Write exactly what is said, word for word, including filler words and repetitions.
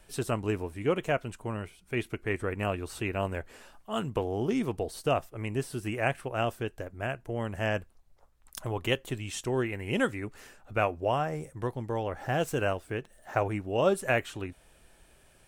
It's just unbelievable. If you go to Captain's Corner's Facebook page right now, you'll see it on there. Unbelievable stuff. I mean, this is the actual outfit that Matt Borne had. And we'll get to the story in the interview about why Brooklyn Brawler has that outfit, how he was actually